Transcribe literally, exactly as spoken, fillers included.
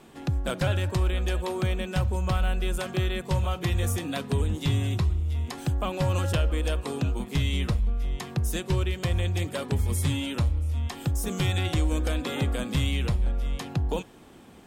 Kakale kurinde kuwene na kumana ndiza mbere koma bine sinagonji Pangono chabida kumbukira Sekuri mene ndinka kufusira Simene yiwe kandika ndira